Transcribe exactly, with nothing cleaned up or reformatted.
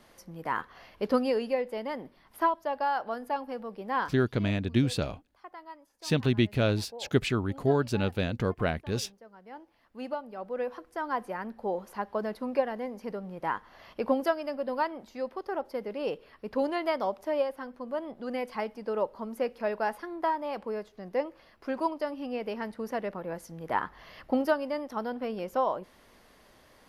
동의 의결제는 사업자가 원상 회복이나 clear command to do so. Simply because Scripture records an event or practice 위법 여부를 확정하지 않고 사건을 종결하는 제도입니다. 공정위는 그동안 주요 포털 업체들이 돈을 낸 업체의 상품은 눈에 잘 띄도록 검색 결과 상단에 보여주는 등 불공정 행위에 대한 조사를 벌여왔습니다. 공정위는 전원회의에서